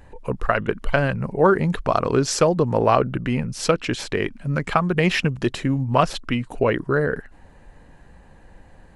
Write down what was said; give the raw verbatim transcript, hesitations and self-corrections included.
A private pen or ink bottle is seldom allowed to be in such a state, and the combination of the two must be quite rare.